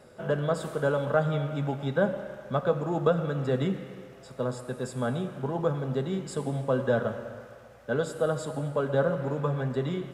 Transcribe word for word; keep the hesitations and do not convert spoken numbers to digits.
dan masuk ke dalam rahim ibu kita, maka berubah menjadi, setelah setetes mani, berubah menjadi segumpal darah. Lalu setelah segumpal darah berubah menjadi